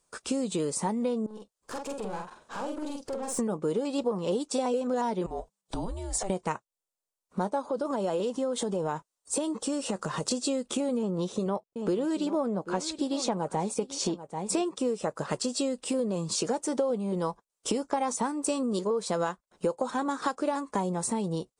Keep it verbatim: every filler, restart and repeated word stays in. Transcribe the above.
きゅうじゅうさんねんにかけてはハイブリッドバスのブルーリボン エイチアイエムアール も導入された。また保土ヶ谷営業所ではせんきゅうひゃくはちじゅうきゅうねんに日野ブルーリボンの貸切車が在籍し、せんきゅうひゃくはちじゅうきゅうねんしがつ導入のきゅうからさんぜんにごうしゃは横浜博覧会の際に